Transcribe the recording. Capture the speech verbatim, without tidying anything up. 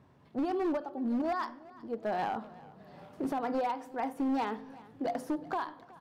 Dia membuat aku gila gitu ya. Sama aja ekspresinya, nggak suka